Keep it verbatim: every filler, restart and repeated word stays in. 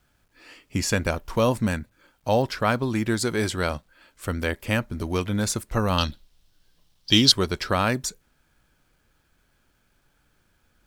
He sent out twelve men, all tribal leaders of Israel, from their camp in the wilderness of Paran. These were the tribes